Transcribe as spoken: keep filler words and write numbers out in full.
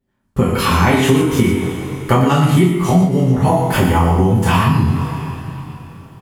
เพื่อขายชุดที่กำลังฮิตของวงร็อกเขย่ารวมใจ